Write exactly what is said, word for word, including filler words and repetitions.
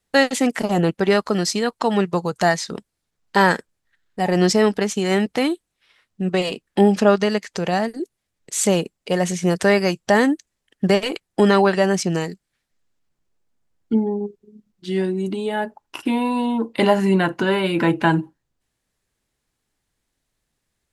desencadenó el periodo conocido como el Bogotazo? A. La renuncia de un presidente. B. Un fraude electoral. C. El asesinato de Gaitán. D. Una huelga nacional. Mm, Yo diría que el asesinato de Gaitán.